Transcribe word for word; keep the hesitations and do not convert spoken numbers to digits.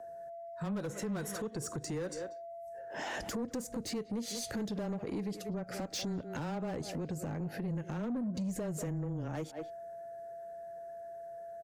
Haben wir das Thema jetzt tot diskutiert? Tot diskutiert nicht, ich könnte da noch ewig drüber quatschen, aber ich würde sagen, für den Rahmen dieser Sendung reicht